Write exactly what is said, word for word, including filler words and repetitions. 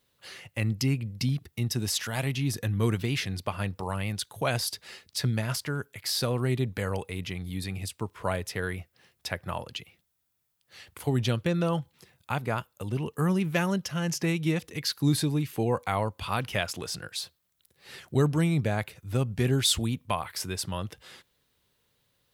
and dig deep into the strategies and motivations behind Brian's quest to master accelerated barrel aging using his proprietary technology. Before we jump in though, I've got a little early Valentine's Day gift exclusively for our podcast listeners. We're bringing back the Bittersweet Box this month.